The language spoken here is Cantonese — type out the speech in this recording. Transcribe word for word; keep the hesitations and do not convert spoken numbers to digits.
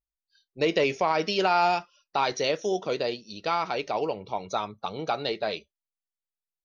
你哋快啲啦，大姐夫佢哋而家喺九龍塘站等緊你哋。